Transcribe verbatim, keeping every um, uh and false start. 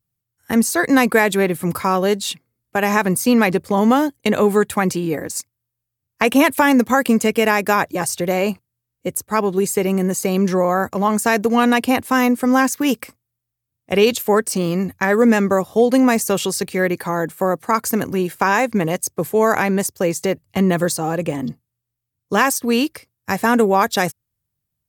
I'm certain I graduated from college, but I haven't seen my diploma in over twenty years. I can't find the parking ticket I got yesterday. It's probably sitting in the same drawer alongside the one I can't find from last week. At age fourteen, I remember holding my Social Security card for approximately five minutes before I misplaced it and never saw it again. Last week, I found a watch I